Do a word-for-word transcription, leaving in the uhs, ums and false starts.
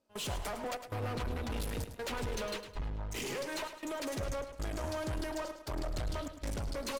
Shut up, boy, all I want in this bitch, take money now. Everybody know me, got up, me no one, only one, come up, take money, get up, go